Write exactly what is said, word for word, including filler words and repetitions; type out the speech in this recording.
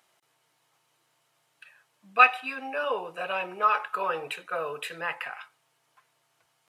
But you know that I'm not going to go to Mecca.